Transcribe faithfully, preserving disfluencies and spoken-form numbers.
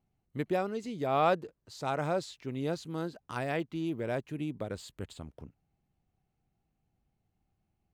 مےٚ پیٛاونٲوۍزِ یاد ساراہس چنئی منٛز آیی آیی ٹی ویلاچوری برس پٮ۪ٹھ سمکھُن۔